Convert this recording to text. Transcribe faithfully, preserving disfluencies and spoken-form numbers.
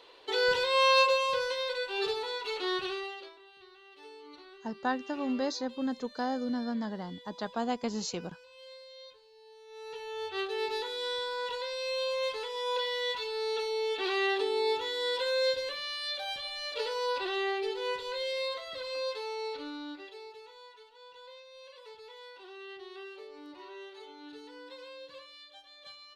El parc de bombers rep una trucada d'una dona gran, atrapada a casa seva.